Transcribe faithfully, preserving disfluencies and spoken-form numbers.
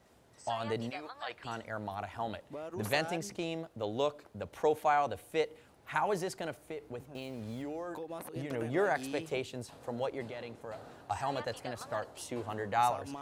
on the new Icon Airmada helmet. The venting scheme, the look, the profile, the fit. How is this going to fit within your, you know, your expectations from what you're getting for a, a helmet that's going to start two hundred dollars?